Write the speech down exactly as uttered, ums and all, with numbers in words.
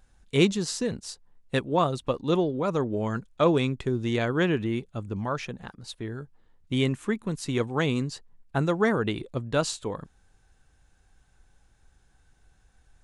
Ages since, it was but little weather-worn owing to the aridity of the Martian atmosphere, the infrequency of rains, and the rarity of dust storms.